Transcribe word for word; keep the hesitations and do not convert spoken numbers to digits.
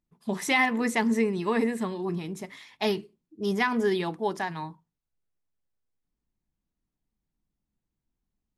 我现在不相信你，我也是从五年前。哎，你这样子有破绽哦。